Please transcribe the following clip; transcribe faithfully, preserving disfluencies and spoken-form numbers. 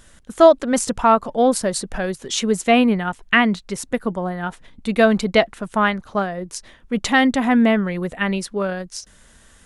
The thought that Mister Parker also supposed that she was vain enough and despicable enough to go into debt for fine clothes returned to her memory with Annie's words.